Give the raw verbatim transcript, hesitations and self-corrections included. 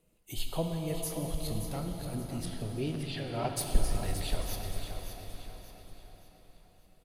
Ich komme jetzt noch zum Dank an die slowenische Ratspräsidentschaft.